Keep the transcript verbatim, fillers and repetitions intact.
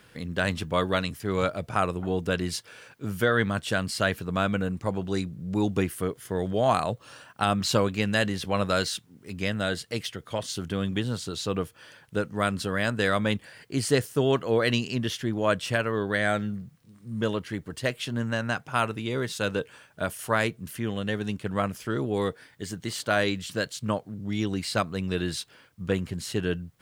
in danger by running through a, a part of the world that is very much unsafe at the moment and probably will be for, for a while. Um, so, again, that is one of those, again, those extra costs of doing business that sort of that runs around there. I mean, is there thought or any industry-wide chatter around military protection in then that part of the area so that uh, freight and fuel and everything can run through, or is at this stage that's not really something that is being considered